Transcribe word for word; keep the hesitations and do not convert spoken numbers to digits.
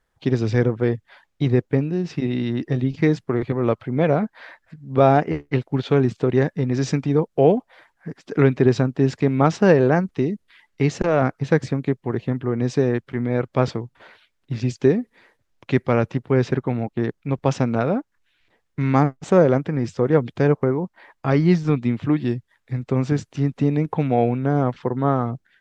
quieres hacer B. Y depende si eliges, por ejemplo, la primera, va e- el curso de la historia en ese sentido, o este, lo interesante es que más adelante, esa, esa acción que, por ejemplo, en ese primer paso hiciste, que para ti puede ser como que no pasa nada, más adelante en la historia, a mitad del juego, ahí es donde influye. Entonces tien- tienen como una forma